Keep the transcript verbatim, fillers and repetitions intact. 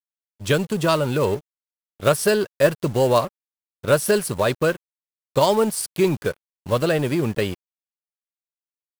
జంతుజాలంలో Russell earth బోవా, Russell's wiper, common skink మొదలైనవి ఉంటాయి.